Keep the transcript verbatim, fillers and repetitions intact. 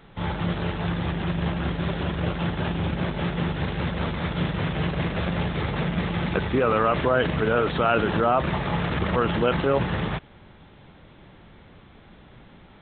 That's the other upright for the other side of the drop, the first lift hill.